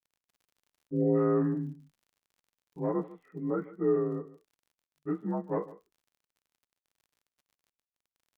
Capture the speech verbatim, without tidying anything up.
Ähm, war das vielleicht, äh, willst du mal,